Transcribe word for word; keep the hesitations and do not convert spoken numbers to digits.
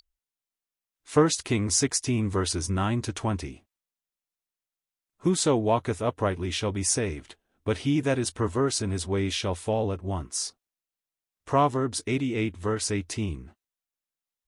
First Kings sixteen verses nine to twenty. Whoso walketh uprightly shall be saved, but he that is perverse in his ways shall fall at once. Proverbs eighty-eight verse eighteen.